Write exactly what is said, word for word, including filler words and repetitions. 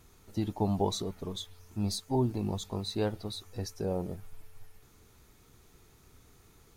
compartir con vosotros mis últimos conciertos este año.